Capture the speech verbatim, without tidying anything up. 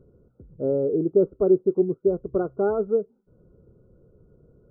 É, ele quer se parecer como certo para casa,